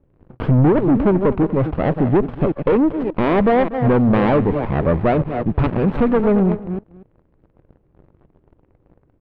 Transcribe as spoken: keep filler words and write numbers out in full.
Knotenpunkt der Döbner Straße wird verengt, aber normal befahrbar sein. Ein paar Einschränkungen